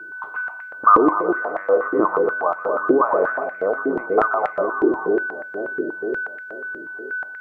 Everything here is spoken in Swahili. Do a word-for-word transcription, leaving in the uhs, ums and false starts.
Mawingu yanayoleta mvua huwa ya rangi nyeupe au bluu.